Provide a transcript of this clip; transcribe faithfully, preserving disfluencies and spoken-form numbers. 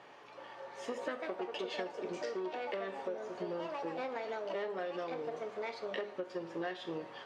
Sister publications include Air Force Monthly, Airliner One, Airport International,